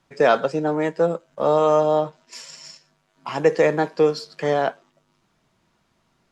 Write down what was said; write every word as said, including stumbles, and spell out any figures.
itu apa sih namanya tuh? Uh, ada tuh enak tuh kayak